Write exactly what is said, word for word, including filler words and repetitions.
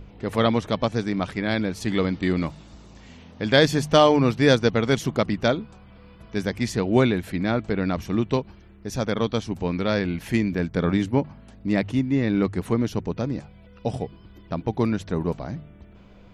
que fuéramos capaces de imaginar en el siglo veintiuno. El Daesh está a unos días de perder su capital. Desde aquí se huele el final, pero en absoluto esa derrota supondrá el fin del terrorismo, ni aquí ni en lo que fue Mesopotamia. Ojo, tampoco en nuestra Europa, ¿eh?